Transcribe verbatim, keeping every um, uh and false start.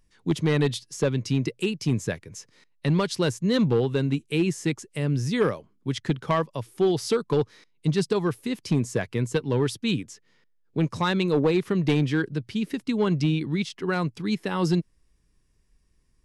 which managed seventeen to eighteen seconds, and much less nimble than the A six M zero, which could carve a full circle in just over fifteen seconds at lower speeds. When climbing away from danger, the P fifty-one D reached around three thousand